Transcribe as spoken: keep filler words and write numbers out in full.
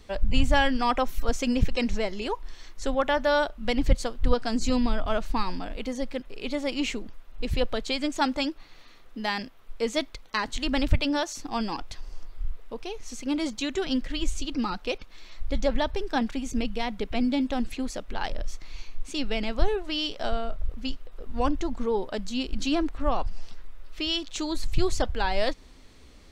these are not of a significant value. So what are the benefits of to a consumer or a farmer? It is a it is an issue. If we are purchasing something, then is it actually benefiting us or not? Okay, so second is, due to increased seed market, the developing countries may get dependent on few suppliers. See, whenever we uh, we want to grow a G GM crop, we choose few suppliers